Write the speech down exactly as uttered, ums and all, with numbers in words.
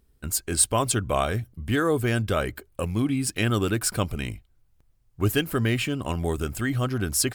is sponsored by Bureau van Dijk, a Moody's Analytics company. With information on more than three hundred sixty